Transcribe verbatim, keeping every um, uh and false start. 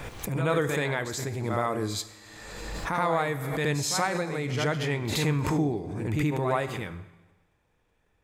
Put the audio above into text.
Another thing I was thinking about is how I've been silently judging Tim Pool and people like him